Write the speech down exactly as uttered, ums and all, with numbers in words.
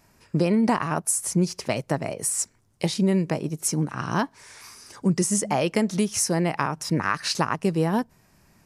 Wenn der Arzt nicht weiter weiß, erschienen bei Edition A. Und das ist eigentlich so eine Art Nachschlagewerk.